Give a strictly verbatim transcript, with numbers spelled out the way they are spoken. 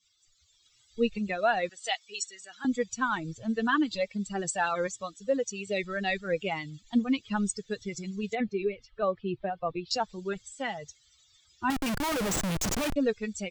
We can go over set pieces a hundred times, and the manager can tell us our responsibilities over and over again, and when it comes to put it in, we don't do it, goalkeeper Bobby Shuttleworth said. I think all of us need to take a look and take